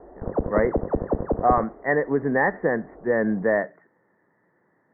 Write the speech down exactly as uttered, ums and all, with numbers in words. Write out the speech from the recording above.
right? Um, and it was in that sense then that